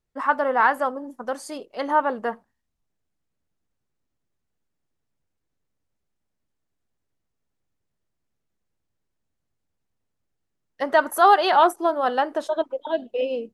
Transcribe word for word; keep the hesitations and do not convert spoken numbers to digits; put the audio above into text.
اللي حضر العزا ومين ما حضرش، ايه الهبل ده؟ انت بتصور ايه اصلا، ولا انت شاغل دماغك بايه؟